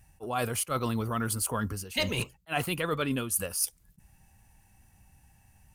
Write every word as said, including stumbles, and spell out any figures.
why they're struggling with runners in scoring position. Hit me. And I think everybody knows this.